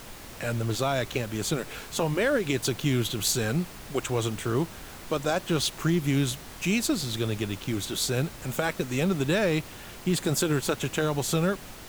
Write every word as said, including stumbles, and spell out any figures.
and the Messiah can't be a sinner. So Mary gets accused of sin, which wasn't true, but that just previews Jesus is going to get accused of sin. In fact, at the end of the day, he's considered such a terrible sinner,